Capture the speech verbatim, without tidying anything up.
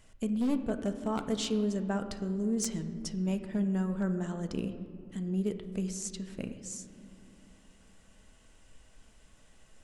It needed but the thought that she was about to lose him to make her know her malady and meet it face to face.